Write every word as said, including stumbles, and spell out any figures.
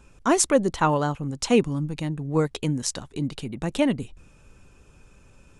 I spread the towel out on the table and began to work in the stuff indicated by Kennedy.